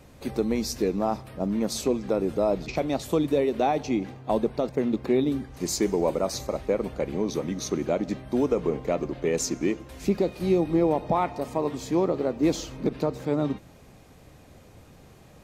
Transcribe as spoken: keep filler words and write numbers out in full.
Aqui também externar a minha solidariedade. Deixar minha solidariedade ao deputado Fernando Krelin. Receba o abraço fraterno, carinhoso, amigo solidário de toda a bancada do P S D. Fica aqui o meu à parte, a fala do senhor, agradeço, deputado Fernando.